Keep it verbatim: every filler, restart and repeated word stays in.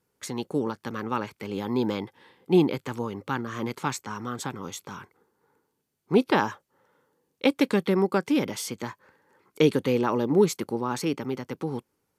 kseni kuulla tämän valehtelijan nimen, niin että voin panna hänet vastaamaan sanoistaan. Mitä? Ettekö te muka tiedä sitä? Eikö teillä ole muistikuvaa siitä, mitä te puhutte?